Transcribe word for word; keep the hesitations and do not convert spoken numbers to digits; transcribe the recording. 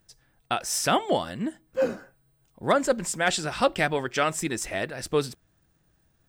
Uh, someone runs up and smashes a hubcap over John Cena's head. I suppose it's